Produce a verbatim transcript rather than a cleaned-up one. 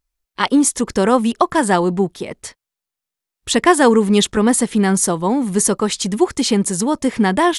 a instruktorowi okazały bukiet. Przekazał również promesę finansową w wysokości dwóch tysięcy złotych na dalsze